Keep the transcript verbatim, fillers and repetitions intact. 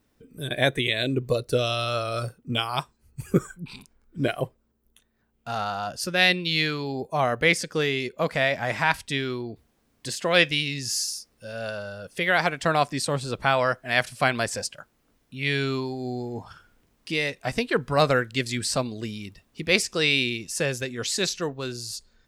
at the end, but uh, nah. No. Uh, so then you are basically, okay, I have to destroy these, uh, figure out how to turn off these sources of power, and I have to find my sister. You get, I think your brother gives you some lead. He basically says that your sister was